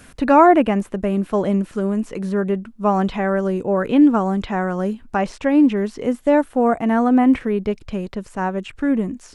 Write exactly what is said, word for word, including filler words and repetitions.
To guard against the baneful influence exerted voluntarily or involuntarily by strangers is therefore an elementary dictate of savage prudence.